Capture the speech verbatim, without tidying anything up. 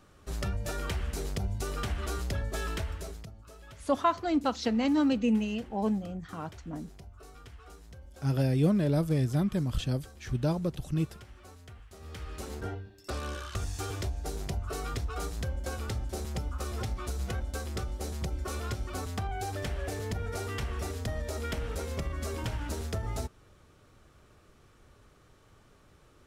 שוחחנו עם פרשננו המדיני רונן הרטמן. הרעיון אליו האזנתם עכשיו שודר בתוכנית